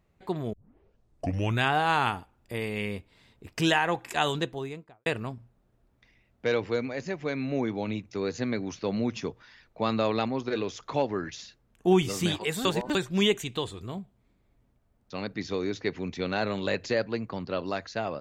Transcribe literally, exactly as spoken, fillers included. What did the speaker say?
como, como nada eh, claro a dónde podían caber, ¿no? Pero fue, ese fue muy bonito, ese me gustó mucho. Cuando hablamos de los covers. Uy, sí, esos son muy exitosos, ¿no? Son episodios que funcionaron. Led Zeppelin contra Black Sabbath.